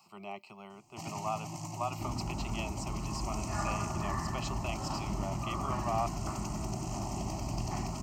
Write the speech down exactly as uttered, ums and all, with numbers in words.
vernacular. There have been a lot of a lot of folks pitching in, so we just wanted to say, you know, special thanks to uh, Gabriel Roth,